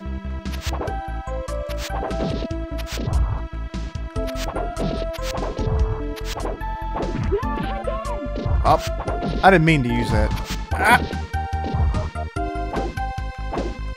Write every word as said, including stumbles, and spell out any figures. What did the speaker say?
Up. I didn't mean to use that. Ah.